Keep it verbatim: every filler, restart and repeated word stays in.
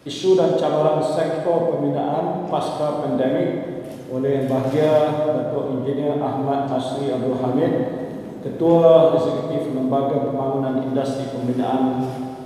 Isu dan cabaran sektor pembinaan pasca pandemik oleh Yang Bahagia Datuk Engineer Ahmad Nasri Abdul Hamid, Ketua Eksekutif Lembaga Pembangunan Industri Pembinaan